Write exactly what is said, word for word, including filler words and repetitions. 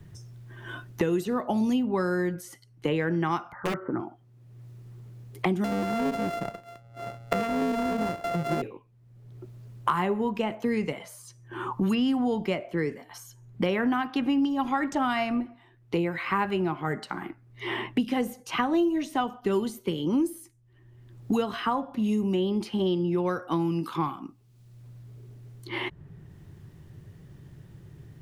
Those are only words. They are not personal. And remember, I will get through this. We will get through this. They are not giving me a hard time. They are having a hard time. Because telling yourself those things will help you maintain your own calm.